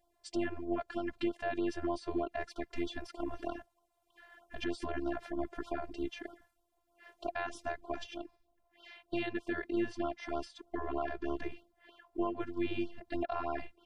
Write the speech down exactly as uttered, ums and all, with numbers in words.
understand what kind of gift that is and also what expectations come with that. I just learned that from a profound teacher, to ask that question. And if there is not trust or reliability, what would we and I